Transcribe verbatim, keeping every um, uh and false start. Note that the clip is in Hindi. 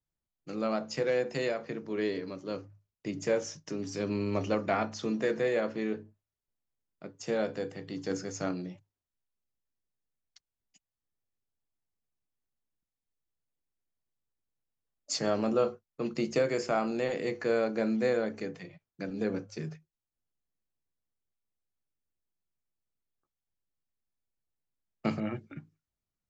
मतलब अच्छे रहे थे या फिर बुरे, मतलब टीचर्स तुमसे मतलब डांट सुनते थे या फिर अच्छे रहते थे टीचर्स के सामने? अच्छा, मतलब तुम टीचर के सामने एक गंदे लड़के थे, गंदे बच्चे थे।